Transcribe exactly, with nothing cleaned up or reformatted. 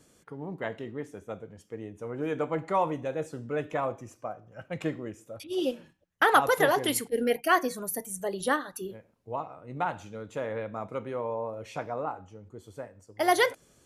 Comunque anche questa è stata un'esperienza. Voglio dire, dopo il Covid, adesso il blackout in Spagna, anche questa. Sì. Ah, ma poi tra Altro l'altro i che... supermercati sono stati svaligiati. eh, wow, immagino, cioè, ma proprio sciacallaggio in questo senso, E la proprio. gente